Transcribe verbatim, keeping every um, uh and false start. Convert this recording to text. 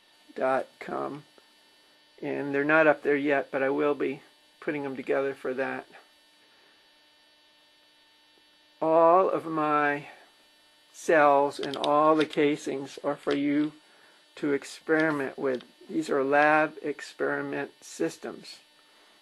dot com, and they're not up there yet, but I will be putting them together for that. All of my cells and all the casings are for you to experiment with. These are lab experiment systems.